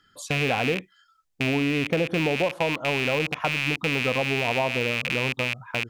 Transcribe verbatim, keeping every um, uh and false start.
تسهِّل عليه، وكانت الموضوع fun أوي، لو أنت حابب ممكن نجرّبه مع بعض ل لو أنت حابب.